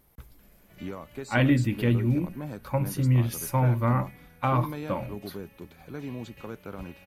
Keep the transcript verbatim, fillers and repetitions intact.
Allée des Cailloux, trente-six mille cent vingt Ardentes